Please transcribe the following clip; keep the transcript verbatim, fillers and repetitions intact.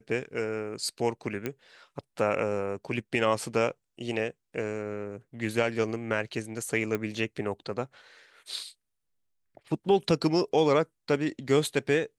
e, spor kulübü. Hatta e, kulüp binası da yine e, Güzelyalı'nın merkezinde sayılabilecek bir noktada. Futbol takımı olarak tabii Göztepe